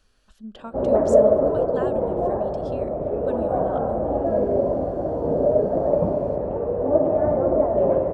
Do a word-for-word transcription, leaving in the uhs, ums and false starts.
often talked to himself quite loud enough for me to hear when we were not moving.